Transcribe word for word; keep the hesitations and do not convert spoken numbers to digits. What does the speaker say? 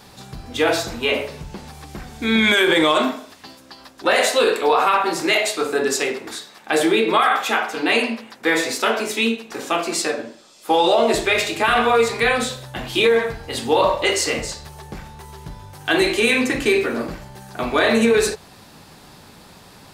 just yet. Moving on, let's look at what happens next with the disciples as we read Mark chapter nine, verses thirty-three to thirty-seven. Follow along as best you can, boys and girls, and here is what it says. And they came to Capernaum, and when he was